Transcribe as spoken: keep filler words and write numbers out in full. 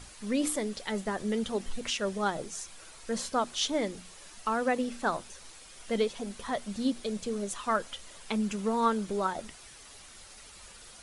Recent as that mental picture was, Rostopchín already felt that it had cut deep into his heart and drawn blood.